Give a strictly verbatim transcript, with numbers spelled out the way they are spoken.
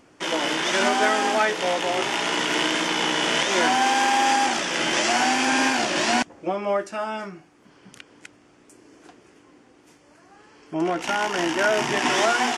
Come on, get up there on the light bulb on. Here. One more time. One more time and go. Get the light.